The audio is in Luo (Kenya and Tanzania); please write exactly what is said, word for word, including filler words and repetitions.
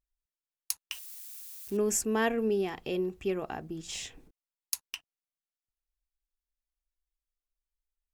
Nus mar mia en piero abich.